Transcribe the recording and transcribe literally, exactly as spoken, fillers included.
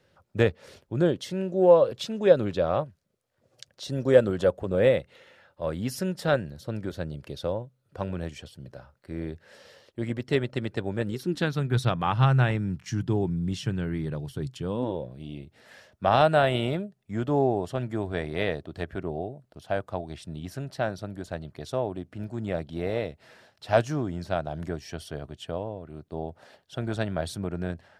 네, 오늘 친구와 친구야 놀자 친구야 놀자 코너에 어, 이승찬 선교사님께서 방문해 주셨습니다. 그 여기 밑에 밑에 밑에 보면 이승찬 선교사 마하나임 주도 미셔너리라고 써 있죠. 이 마하나임 유도 선교회의 또 대표로 또 사역하고 계신 이승찬 선교사님께서 우리 빈군 이야기에 자주 인사 남겨주셨어요. 그렇죠? 그리고 또 선교사님 말씀으로는